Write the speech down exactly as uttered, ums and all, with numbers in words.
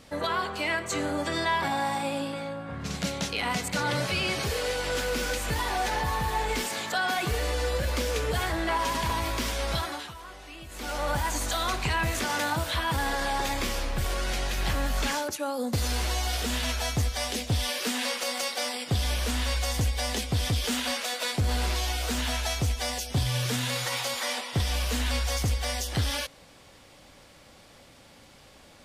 Walking through the light, yeah, it's gonna be blue skies for you and I. But my heart beats slow as the storm carries on up high, and the clouds roll by.